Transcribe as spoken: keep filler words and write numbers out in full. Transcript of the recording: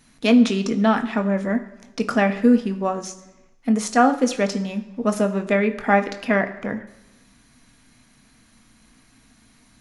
Genji did not, however, declare who he was, and the style of his retinue was of a very private character.